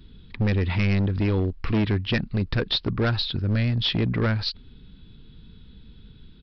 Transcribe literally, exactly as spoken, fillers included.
The mitted hand of the old pleader gently touched the breast of the man she addressed.